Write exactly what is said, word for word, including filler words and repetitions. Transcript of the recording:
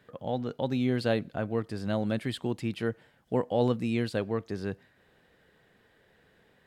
all the all the years I, I worked as an elementary school teacher, or all of the years I worked as a